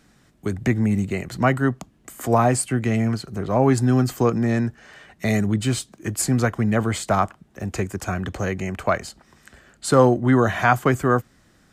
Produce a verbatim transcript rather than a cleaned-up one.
with big meaty games. My group flies through games. There's always new ones floating in, and we just, it seems like we never stop and take the time to play a game twice. So we were halfway through our